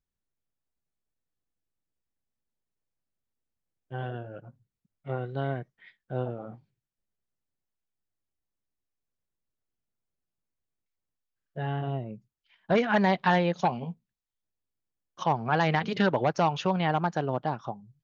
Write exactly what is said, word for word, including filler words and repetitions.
เออเออเลิศเออได้เอ้ยอันไหนอะไรของของอะไรนะที่เธอบอกว่าจองช่วงเนี้ยแล้วมันจะลดอ่ะของ